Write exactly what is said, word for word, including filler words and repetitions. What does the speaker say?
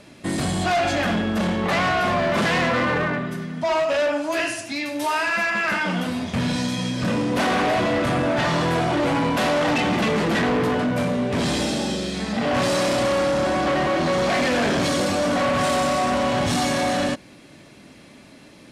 searching for that whiskey, wine,